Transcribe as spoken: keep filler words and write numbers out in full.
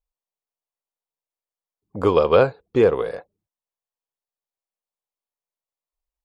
Глава первая.